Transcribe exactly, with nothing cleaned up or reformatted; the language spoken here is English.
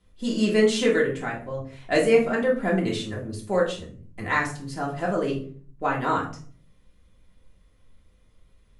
He even shivered a trifle, as if under premonition of misfortune, and asked himself heavily, why not?